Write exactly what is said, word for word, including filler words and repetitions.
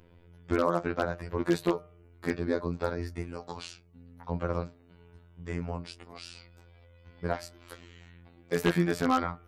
Pero ahora prepárate, porque esto que te voy a contar es de locos. Con perdón, de monstruos. Verás, este fin de semana